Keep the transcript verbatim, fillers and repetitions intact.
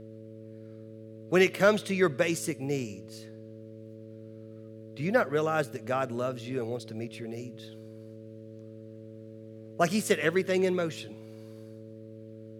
When it comes to your basic needs, do you not realize that God loves you and wants to meet your needs? Like he set everything in motion.